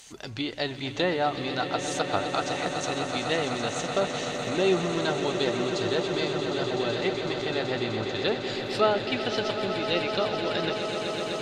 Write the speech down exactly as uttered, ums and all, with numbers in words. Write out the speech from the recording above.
بالبداية من الصفر، أتحدث عن البداية من الصفر. ما يهمنا هو بيع المنتجات، ما يهمنا هو الربح من خلال هذه المنتجات. فكيف ستقوم بذلك؟ هو أنك